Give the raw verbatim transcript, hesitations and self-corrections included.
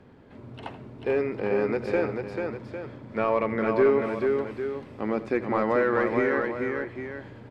In, and that's in, that's in, that's in. Now what I'm gonna do, I'm gonna do, I'm gonna take my wire right here, right here,